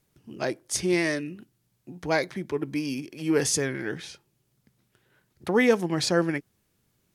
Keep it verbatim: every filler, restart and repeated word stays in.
like ten black people to be U S senators. Three of them are serving.